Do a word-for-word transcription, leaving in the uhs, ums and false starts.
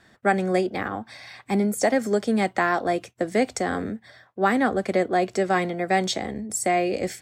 running late now. And instead of looking at that like the victim, why not look at it like divine intervention? Say, if